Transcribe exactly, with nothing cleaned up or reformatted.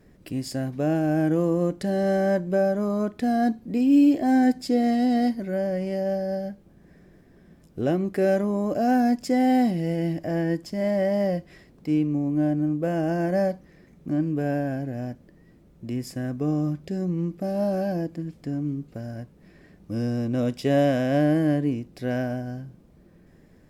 Kisah barotat-barotat di Aceh Raya. Lemkeru Aceh, Aceh, timungan barat, ngan barat. Di saboh tempat-tempat meno caritra.